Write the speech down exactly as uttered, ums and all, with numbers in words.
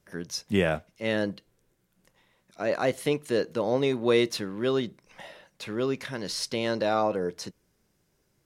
records. Yeah. And I, I think that the only way to really to really kind of stand out or to